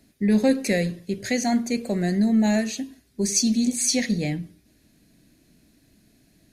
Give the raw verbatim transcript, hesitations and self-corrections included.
Le recueil est présenté comme un hommage aux civils syriens.